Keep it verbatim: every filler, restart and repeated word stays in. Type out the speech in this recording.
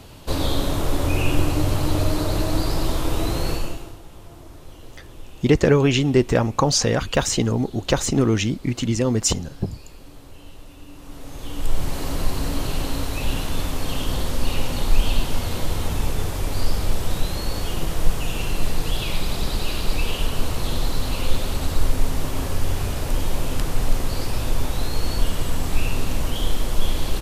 Il est à l'origine des termes cancer, carcinome ou carcinologie utilisés en médecine.